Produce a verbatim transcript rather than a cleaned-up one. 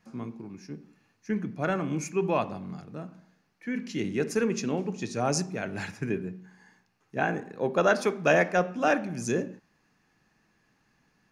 Finansman Kuruluşu. Çünkü paranın musluğu bu adamlarda. Türkiye yatırım için oldukça cazip yerlerde dedi. Yani o kadar çok dayak attılar ki bize.